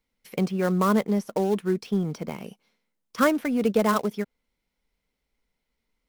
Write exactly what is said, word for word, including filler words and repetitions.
into your monotonous old routine today. Time for you to get out with your